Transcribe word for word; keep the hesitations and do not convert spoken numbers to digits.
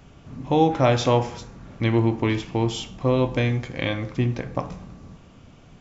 Hong Kah South Neighbourhood Police Post Pearl Bank and CleanTech Park